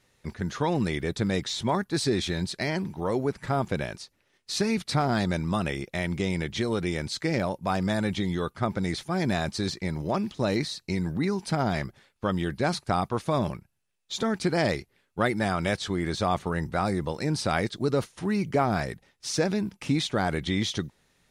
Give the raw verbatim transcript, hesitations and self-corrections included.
and control needed to make smart decisions and grow with confidence. Save time and money and gain agility and scale by managing your company's finances in one place in real time from your desktop or phone. Start today. Right now, NetSuite is offering valuable insights with a free guide, seven key strategies to